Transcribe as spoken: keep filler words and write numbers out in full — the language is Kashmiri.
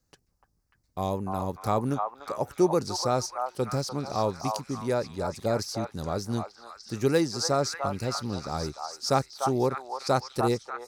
آو ناو تھاونہٕ تہٕ اکتوبر زٕ ساس ژۄدہَ ہَس منٛز آو وِکیٖپیٖڈیا یادگار سۭتۍ نوازنہٕ تہٕ جُلای زٕ ساس پندہَ ہَس منٛز آیہِ ستھَ، ژور، ستھَ، ترے